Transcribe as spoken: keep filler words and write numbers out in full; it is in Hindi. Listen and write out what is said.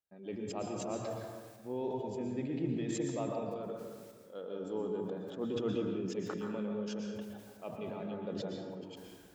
लेकिन साथ ही साथ वो ज़िंदगी की बेसिक बातों पर अ, ज़ोर देते हैं, छोटी-छोटी बेसिक ह्यूमन इमोशन अपनी कहानी में दर्शाने की कोशिश